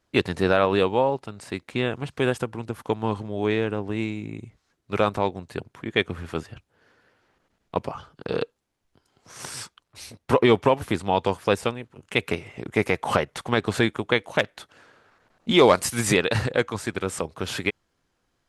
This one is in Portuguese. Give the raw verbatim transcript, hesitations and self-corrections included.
E eu tentei dar ali a volta, não sei o quê, mas depois esta pergunta ficou-me a remoer ali durante algum tempo. E o que é que eu fui fazer? Opa, eh, pro- eu próprio fiz uma autorreflexão e o que é que é, o que é que é correto? Como é que eu sei o que o que é correto? E eu, antes de dizer a consideração que eu cheguei,